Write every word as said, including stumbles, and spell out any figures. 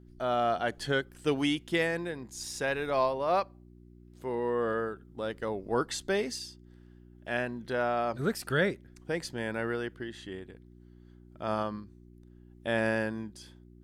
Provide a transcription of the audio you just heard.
uh, I took the weekend and set it all up for like a workspace. And uh, it looks great. Thanks, man. I really appreciate it. Um, and